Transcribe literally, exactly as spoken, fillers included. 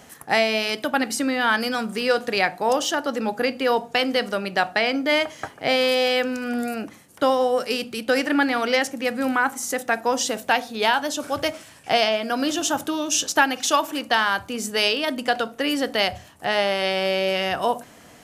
Ε, το Πανεπιστήμιο Ιωαννίνων δύο χιλιάδες τριακόσια, το Δημοκρίτιο πεντακόσια εβδομήντα πέντε, ε, το, το Ίδρυμα Νεολαίας και Διαβίου Μάθησης επτακόσιες επτά χιλιάδες, οπότε ε, νομίζω σε αυτούς, στα ανεξόφλητα της ΔΕΗ αντικατοπτρίζεται ε, ο,